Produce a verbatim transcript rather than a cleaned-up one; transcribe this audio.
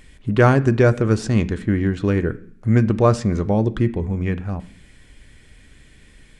He died the death of a saint a few years later, amid the blessings of all the people whom he had helped.